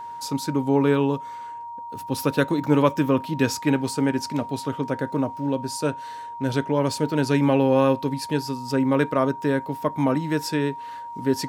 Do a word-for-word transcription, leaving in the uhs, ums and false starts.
Jsem si dovolil v podstatě jako ignorovat ty velké desky, nebo jsem je vždycky naposlechl tak jako napůl, aby se neřeklo, ale vlastně mě to nezajímalo, a to víc mě zajímaly právě ty jako fakt malý věci, věci,